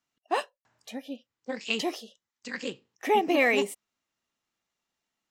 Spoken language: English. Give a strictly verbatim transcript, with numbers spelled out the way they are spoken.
Turkey. Turkey. Turkey. Turkey. Cranberries.